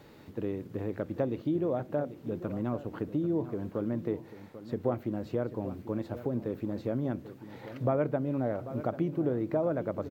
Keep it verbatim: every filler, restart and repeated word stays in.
desde el capital de giro hasta determinados objetivos que eventualmente se puedan financiar con, con esa fuente de financiamiento. Va a haber también una, un capítulo dedicado a la capacitación